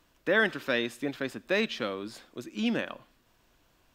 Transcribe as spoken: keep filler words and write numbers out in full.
Their interface, the interface that they chose, was email.